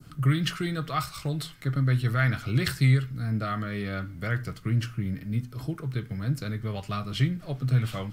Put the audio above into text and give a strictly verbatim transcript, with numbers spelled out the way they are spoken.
Greenscreen op de achtergrond. Ik heb een beetje weinig licht hier en daarmee uh, werkt dat greenscreen niet goed op dit moment. En ik wil wat laten zien op mijn telefoon.